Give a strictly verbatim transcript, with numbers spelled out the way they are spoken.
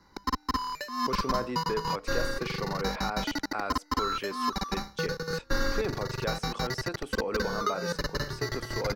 خوش اومدید به پادکست شماره هشت از پروژه سوخت جت. توی این پادکست میخوایم سه تا سوال با هم بررسی کنیم. سه تا سوال